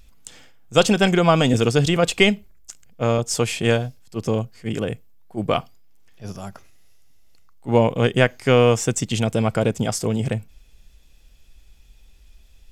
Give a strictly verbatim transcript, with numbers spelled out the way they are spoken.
Začne ten, kdo má méně z rozehřívačky, uh, což je v tuto chvíli Kuba. Je to tak. Kubo, jak uh, se cítíš na téma karetní a stolní hry?